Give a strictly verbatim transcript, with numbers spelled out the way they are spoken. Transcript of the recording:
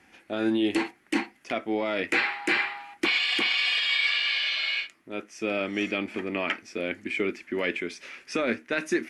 and then you tap away. That's uh, me done for the night, so be sure to tip your waitress. So that's it.